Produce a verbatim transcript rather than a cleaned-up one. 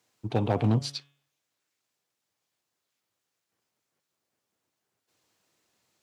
Und dann da benutzt?